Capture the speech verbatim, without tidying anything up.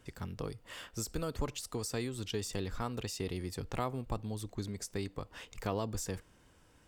Кондой. За спиной творческого союза Джесси Алехандро, серия видеотравм под музыку из микстейпа и коллабы с